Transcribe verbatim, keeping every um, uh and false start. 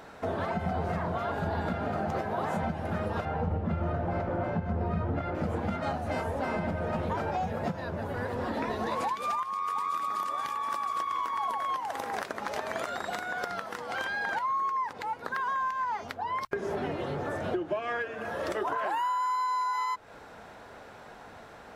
Duvari McGregor.